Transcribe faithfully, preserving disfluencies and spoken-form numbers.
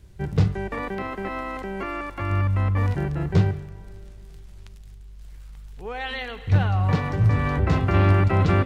Well, little girl,